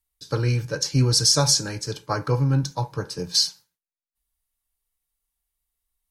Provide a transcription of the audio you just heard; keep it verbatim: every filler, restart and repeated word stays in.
believed that he was assassinated by government operatives.